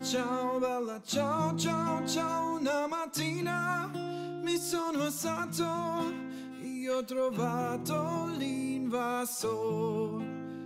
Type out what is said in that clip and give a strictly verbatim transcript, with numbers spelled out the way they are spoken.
Ciao bella, ciao ciao ciao, una mattina mi sono alzato, io ho trovato l'invasore.